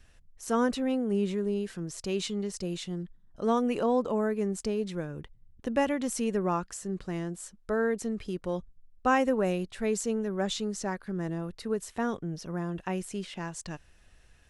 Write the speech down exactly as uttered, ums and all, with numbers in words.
Sauntering leisurely from station to station along the old Oregon stage road, the better to see the rocks and plants, birds and people, by the way tracing the rushing Sacramento to its fountains around icy Shasta.